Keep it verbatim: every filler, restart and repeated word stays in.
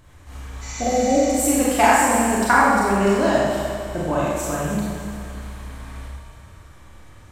"But I'd like to see the castles and the towns where they live," the boy explained.